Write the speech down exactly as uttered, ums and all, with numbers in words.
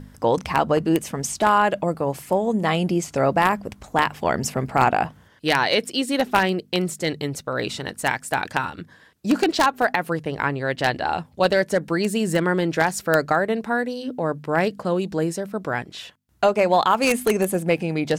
gold cowboy boots from Staud, or go full nineties throwback with platforms from Prada. Yeah, it's easy to find instant inspiration at Saks dot com. You can shop for everything on your agenda, whether it's a breezy Zimmermann dress for a garden party or a bright Chloe blazer for brunch. Okay, well, obviously this is making me just